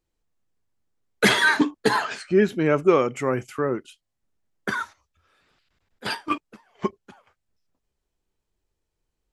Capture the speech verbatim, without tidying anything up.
Excuse me, I've got a dry throat.